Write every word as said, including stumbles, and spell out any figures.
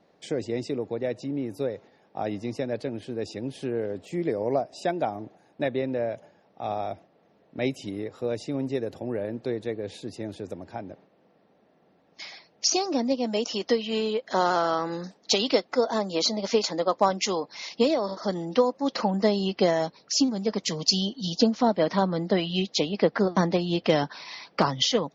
涉嫌泄露国家机密罪啊，已经现在正式的刑事拘留了。香港那边的啊媒体和新闻界的同仁对这个事情是怎么看的？香港那个媒体对于呃这一个个案也是那个非常的关注，也有很多不同的一个新闻这个主机已经发表他们对于这一个个案的一个感受。